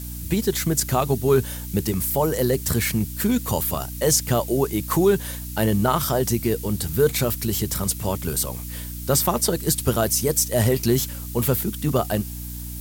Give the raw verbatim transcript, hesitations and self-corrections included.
bietet Schmidts Cargo Bull mit dem vollelektrischen Kühlkoffer S K O eCool eine nachhaltige und wirtschaftliche Transportlösung. Das Fahrzeug ist bereits jetzt erhältlich und verfügt über ein